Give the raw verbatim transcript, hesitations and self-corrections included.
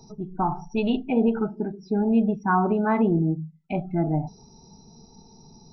di fossili e ricostruzioni di sauri marini e terrestri.